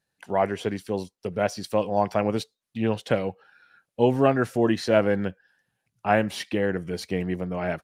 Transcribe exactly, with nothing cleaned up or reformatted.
Roger said he feels the best he's felt in a long time with his you know his toe. Over under forty-seven. I am scared of this game, even though I have